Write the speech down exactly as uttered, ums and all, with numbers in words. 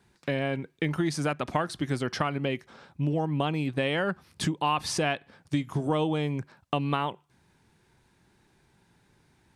and increases at the parks because they're trying to make more money there to offset the growing amount